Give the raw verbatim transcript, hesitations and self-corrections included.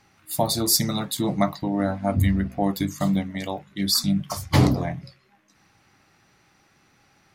Fossils similar to "Maclauria" have been reported from the Middle Eocene of England.